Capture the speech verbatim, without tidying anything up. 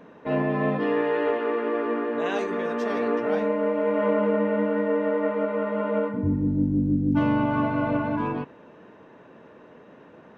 Now you hear the change, right?